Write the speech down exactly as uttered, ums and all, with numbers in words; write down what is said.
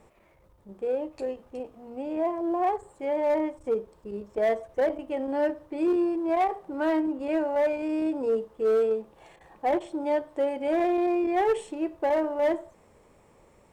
Дякую, милася, сейчас кадгину пинят мангелайники, аж не туреешь и повас.